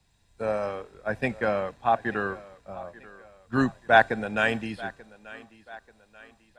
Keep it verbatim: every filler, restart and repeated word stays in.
uh, I think, a popular uh, group back in the nineties.